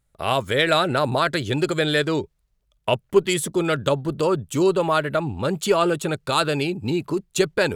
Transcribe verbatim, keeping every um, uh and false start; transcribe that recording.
ఆ వేళ నా మాట ఎందుకు వినలేదు? అప్పు తీసుకున్న డబ్బుతో జూదం ఆడటం మంచి ఆలోచన కాదని నీకు చెప్పాను.